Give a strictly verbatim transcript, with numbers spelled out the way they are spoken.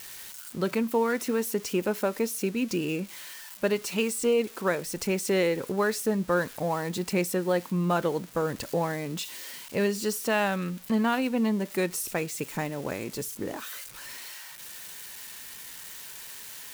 Looking forward to a sativa-focused C B D, but it tasted gross. It tasted worse than burnt orange. It tasted like muddled burnt orange. It was just, um, and not even in the good spicy kind of way, just blech.